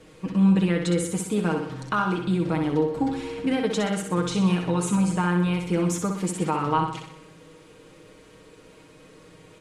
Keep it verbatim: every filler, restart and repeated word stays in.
Umbria Jazz Festival, ali i u Banja Luku, gde večeras počinje osmo izdanje filmskog festivala.